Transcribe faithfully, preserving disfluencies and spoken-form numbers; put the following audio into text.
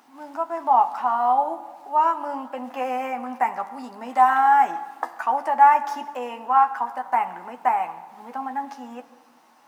มึงก็ไปบอกเขาว่ามึงเป็นเกย์มึงแต่งกับผู้หญิงไม่ได้เขาจะได้คิดเองว่าเขาจะแต่งหรือไม่แต่งมึงไม่ต้องมานั่งคิด